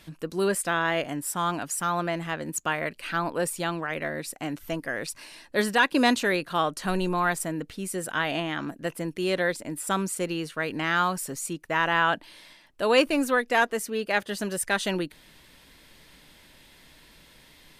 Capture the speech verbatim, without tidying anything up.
The Bluest Eye and Song of Solomon have inspired countless young writers and thinkers. There's a documentary called Toni Morrison, The Pieces I Am, that's in theaters in some cities right now, so seek that out. The way things worked out this week, after some discussion, we